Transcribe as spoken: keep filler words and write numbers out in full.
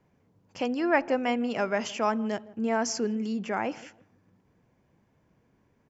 can you recommend me a restaurant near Soon Lee Drive